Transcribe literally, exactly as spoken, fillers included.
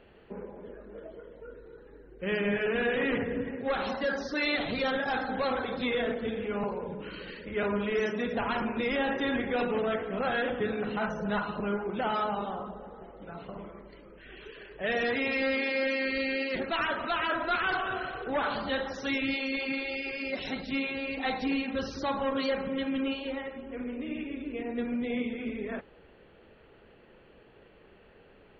ايه وحدة تصيح يا الأكبر جيت اليوم يا وليد تعنيت القبرك ريت الحز نحر ولا نحر. ايه بعد بعد بعد وحدة تصيح جي اجيب الصبر يا ابن منين منين منين